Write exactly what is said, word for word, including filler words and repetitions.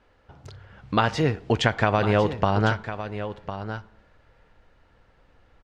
Máte očakávania od Pána?